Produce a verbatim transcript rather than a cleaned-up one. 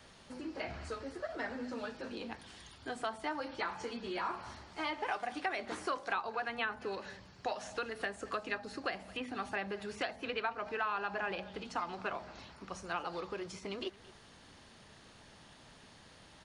questo intreccio che secondo me è venuto molto bene, non so se a voi piace l'idea, eh, però praticamente sopra ho guadagnato posto, nel senso che ho tirato su questi, se no sarebbe giusto, eh, si vedeva proprio la, la bralette, diciamo, però non posso andare al lavoro con il registro in video.